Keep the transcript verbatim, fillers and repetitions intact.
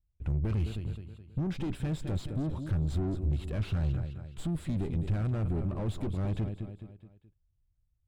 berichten. Nun steht fest, das Buch kann so nicht erscheinen. Zu viele Interna wurden ausgebreitet.